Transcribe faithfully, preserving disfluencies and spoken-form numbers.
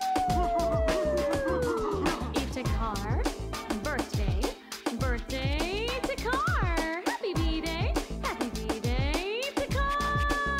Car, birthday, birthday to car. Happy B-Day, happy B-Day to car.